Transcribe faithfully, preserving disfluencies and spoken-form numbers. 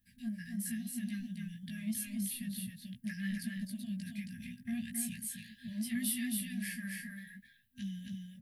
困难想象让我们对于兴趣的拿来做工作的这个热情。其实学学是呃